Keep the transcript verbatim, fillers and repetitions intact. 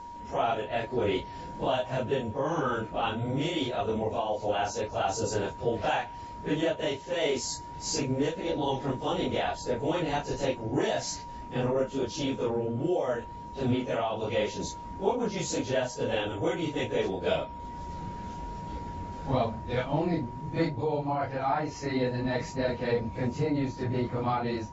private equity, but have been burned by many of the more volatile asset classes and have pulled back. But yet they face significant long-term funding gaps. They're going to have to take risk in order to achieve the reward to meet their obligations. What would you suggest to them, and where do you think they will go? Well, the only big bull market I see in the next decade continues to be commodities.